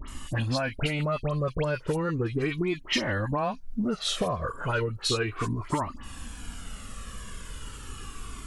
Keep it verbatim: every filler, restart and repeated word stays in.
As I came up on the platform, they gave me a chair about this far, I would say, from the front.